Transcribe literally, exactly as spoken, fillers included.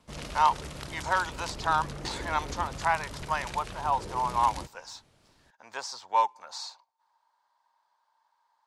Now, you've heard of this term, and I'm trying to try to explain what the hell's going on with this. And this is wokeness.